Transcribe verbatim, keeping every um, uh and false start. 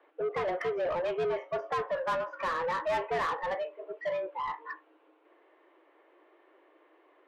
In tale occasione viene spostato il vano scala e alterata la distribuzione interna.